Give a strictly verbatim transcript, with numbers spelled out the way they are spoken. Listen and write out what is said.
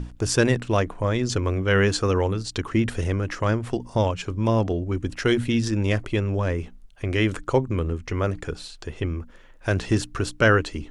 The Senate likewise, among various other honours, decreed for him a triumphal arch of marble with, with trophies in the Appian Way, and gave the cognomen of Germanicus to him and his prosperity,